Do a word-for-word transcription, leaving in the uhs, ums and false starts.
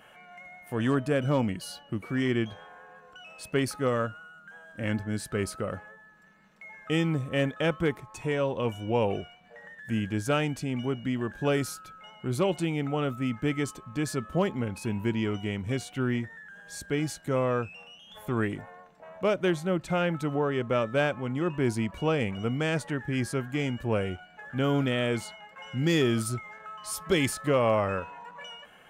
for your dead homies who created Spacegar and Miz Spacegar. In an epic tale of woe, the design team would be replaced, resulting in one of the biggest disappointments in video game history, Spacegar three. But there's no time to worry about that when you're busy playing the masterpiece of gameplay known as Miz Spacegar.